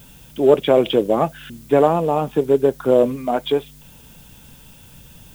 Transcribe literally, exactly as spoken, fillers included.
orice altceva. De la an la an se vede că acest